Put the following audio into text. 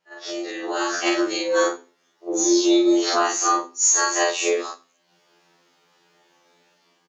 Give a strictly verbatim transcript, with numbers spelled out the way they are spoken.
Quai de Loire R D vingt, dix-huit mille trois cents, Saint-Satur.